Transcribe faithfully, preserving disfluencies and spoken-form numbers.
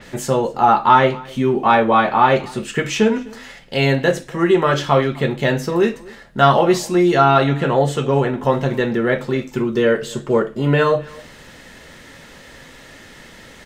cancel uh, I Q I Y I subscription, and that's pretty much how you can cancel it. Now obviously uh, you can also go and contact them directly through their support email.